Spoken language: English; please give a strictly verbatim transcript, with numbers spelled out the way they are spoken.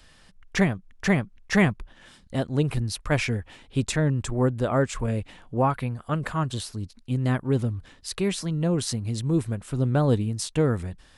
Tramp, tramp, tramp. At Lincoln's pressure, he turned toward the archway, walking unconsciously in that rhythm, scarcely noticing his movement for the melody and stir of it.